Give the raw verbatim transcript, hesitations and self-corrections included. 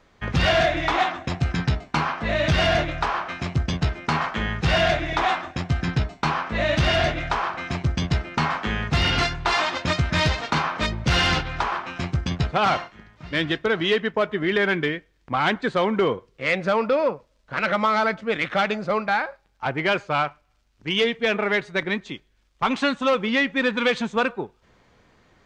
Sir నేను చెప్పిన VIP party వీళ్ళేనండి. మంచి సౌండ్. ఏం సౌండ్? కనక మహాలక్ష్మి రికార్డింగ్ సౌండా? అది కాదు సార్, విఐపి అండర్వేట్స్ దగ్గర నుంచి ఫంక్షన్స్ లో విఐపి రిజర్వేషన్స్ వరకు